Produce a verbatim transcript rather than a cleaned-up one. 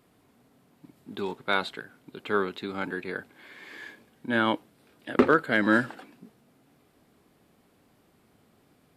dual capacitor, the Turbo two hundred here. Now at Berkheimer,